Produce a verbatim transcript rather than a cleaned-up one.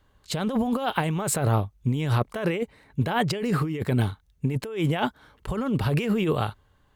ᱪᱟᱸᱫᱳ ᱵᱚᱸᱜᱟ ᱟᱭᱢᱟ ᱥᱟᱨᱦᱟᱣ ᱱᱤᱭᱟᱹ ᱦᱟᱯᱛᱟ ᱨᱮ ᱫᱟᱜ ᱡᱟᱹᱲᱤ ᱦᱩᱭ ᱟᱠᱟᱱᱟ ᱾ ᱱᱤᱛᱚᱜ ᱤᱧᱟᱹᱜ ᱯᱷᱚᱞᱚᱱ ᱵᱷᱟᱜᱮ ᱦᱩᱭᱩᱜᱼᱟ ᱾